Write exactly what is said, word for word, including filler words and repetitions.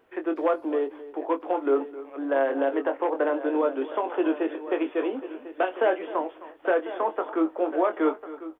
fait de droite, mais pour reprendre le, la, la métaphore d'Alain Benoît de centre et de périphérie, ben ça a du sens. Ça a du sens parce que qu'on voit que